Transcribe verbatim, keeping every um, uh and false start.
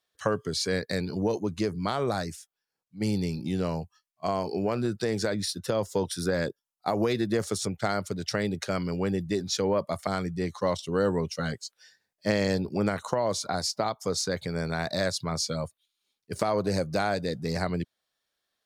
purpose and, and what would give my life meaning, you know. Uh, one of the things I used to tell folks is that I waited there for some time for the train to come, and when it didn't show up, I finally did cross the railroad tracks. And when I crossed, I stopped for a second and I asked myself, if I would have died that day, how many